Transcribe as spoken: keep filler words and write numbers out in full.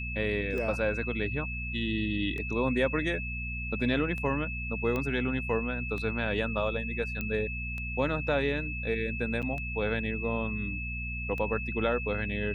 eh, Ya. pasé a ese colegio y estuve un día porque no tenía el uniforme, no pude conseguir el uniforme, entonces me habían dado la indicación de, bueno, está bien, eh, entendemos, puedes venir con ropa particular, puedes venir